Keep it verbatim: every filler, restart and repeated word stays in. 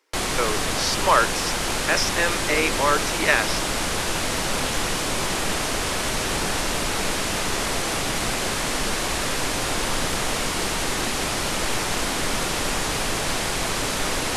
Code SMARTS, S M A R T S.